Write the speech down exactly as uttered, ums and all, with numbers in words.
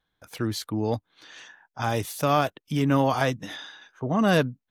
through school. I thought, you know, I want to